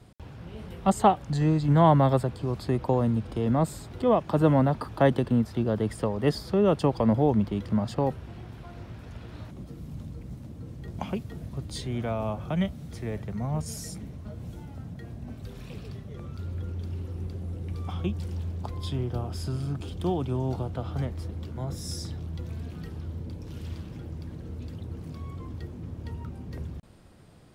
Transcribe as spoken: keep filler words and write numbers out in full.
朝じゅうじの尼崎お釣り公園に来ています。今日は風もなく快適に釣りができそうです。それでは釣果の方を見ていきましょう。はい、こちら羽釣れてます。はい、こちらスズキと両型羽釣れてます。